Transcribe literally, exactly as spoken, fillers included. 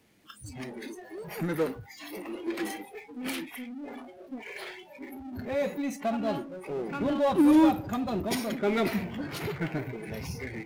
Hey, please come down. Don't go up. Come down. Come down. Come down. Come down.